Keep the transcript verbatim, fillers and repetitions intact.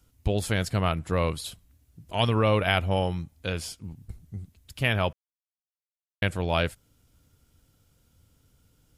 Bulls fans come out in droves. On the road, at home, as can't help. And for life.